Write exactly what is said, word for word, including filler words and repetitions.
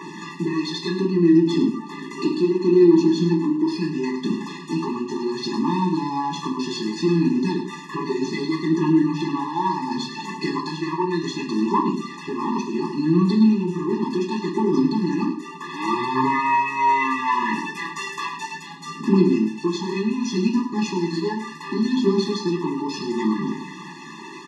del asistente que me ha dicho que quiere tener la sesión de concurso en directo y como todas las llamadas, cómo se seleccionan y tal, porque dice ella que entran menos llamadas que gotas de agua en el desierto del Gobi. Pero vamos, que yo no tengo ningún problema. ¿Tú estás de acuerdo, Antonio, no? Muy bien, pues haremos seguido paso a detallar las bases del concurso de llamadas.